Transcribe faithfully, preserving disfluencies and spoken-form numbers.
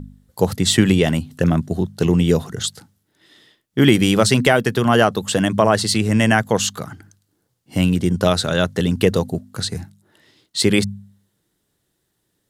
kohti syliäni tämän puhutteluni johdosta. Yliviivasin käytetyn ajatuksen, en palaisi siihen enää koskaan. Hengitin taas ja ajattelin ketokukkasia. Siris